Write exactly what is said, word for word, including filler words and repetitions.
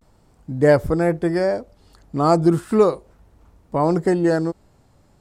డెఫినెట్గా నా దృష్టిలో పవన్ కళ్యాణ్